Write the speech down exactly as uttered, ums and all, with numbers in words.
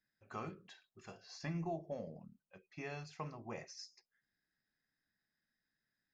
A goat with a single horn appears from the west.